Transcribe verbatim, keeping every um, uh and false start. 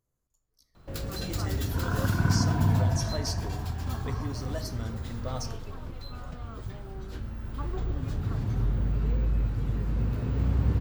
He attended Philadelphia's Saint Francis High School, where he was a letterman in basketball.